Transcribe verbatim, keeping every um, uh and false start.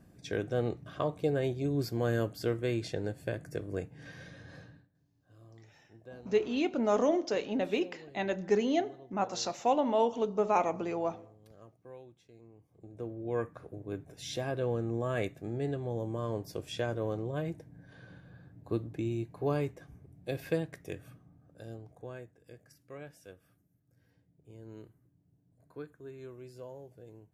then how can I use my observation effectively? De iepene romte in de wiek en het grien moatte zo volle mogelijk bewaard blijven. Approaching the work with shadow and light, minimal amounts of shadow and light, could be quite effective and quite expressive in quickly resolving